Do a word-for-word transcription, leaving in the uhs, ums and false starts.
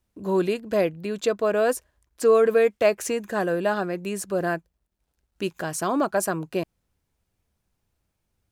घोलीक भेट दिवचे परस चड वेळ टॅक्सींत घालयलो हांवें दिसभरांत. पिकासांव म्हाका सामकें.